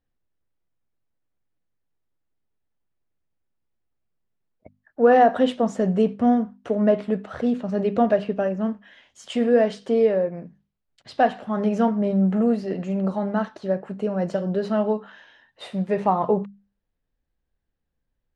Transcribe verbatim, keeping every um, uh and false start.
Ouais, après, je pense que ça dépend pour mettre le prix. Enfin, ça dépend parce que, par exemple, si tu veux acheter, euh, je sais pas, je prends un exemple, mais une blouse d'une grande marque qui va coûter, on va dire, deux cents euros, je vais- enfin, au